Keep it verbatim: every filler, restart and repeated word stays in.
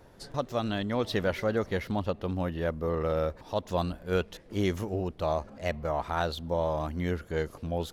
hatvannyolc éves vagyok, és mondhatom, hogy ebből hatvanöt év óta ebbe a házba nyürkök, mozgok.